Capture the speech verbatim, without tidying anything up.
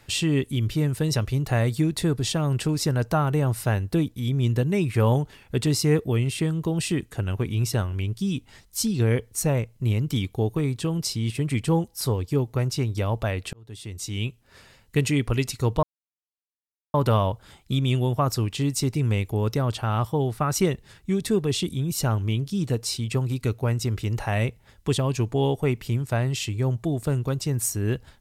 是影片分享平台 YouTube 上出现了大量反对移民的内容，而这些文宣攻势可能会影响民意，继而在年底国会中期选举中左右关键摇摆州的选情。根据 Politico 报报道，移民文化组织界定美国调查后发现 YouTube 是影响民意的其中一个关键平台，不少主播会频繁使用部分关键词